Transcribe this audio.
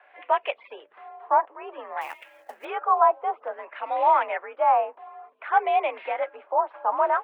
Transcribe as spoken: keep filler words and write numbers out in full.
bucket seats, front reading lamp. A vehicle like this doesn't come along every day. Come in and get it before someone else